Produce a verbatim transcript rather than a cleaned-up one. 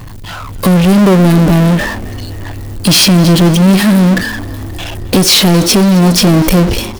Orurembo rwambarara, ishengero ry'ihanga, ekishaayi ky'enyuma ky'entebe.